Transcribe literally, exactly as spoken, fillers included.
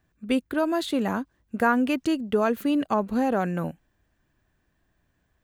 Vikramshila Gangetic dolphin ᱚᱵᱷᱭᱟᱨᱚᱬᱭ